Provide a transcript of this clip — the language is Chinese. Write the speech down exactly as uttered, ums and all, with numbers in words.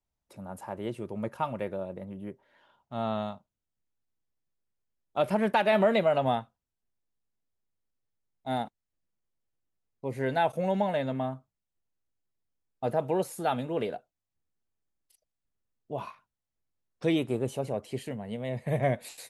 挺难猜的，也许都没看过这个连续剧。嗯、啊，它是《大宅门》里面的吗？嗯，不是，那《红楼梦》里的吗？啊，它不是四大名著里的。哇，可以给个小小提示吗？因为